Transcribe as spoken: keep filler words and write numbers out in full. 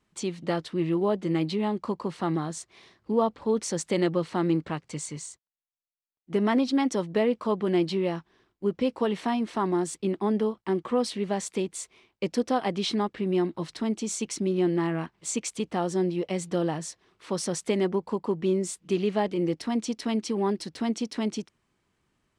that will reward the Nigerian cocoa farmers who uphold sustainable farming practices. The management of Berry Kobo Nigeria will pay qualifying farmers in Ondo and Cross River states a total additional premium of twenty-six million naira, sixty thousand U S dollars, for sustainable cocoa beans delivered in the twenty twenty-one to twenty twenty-two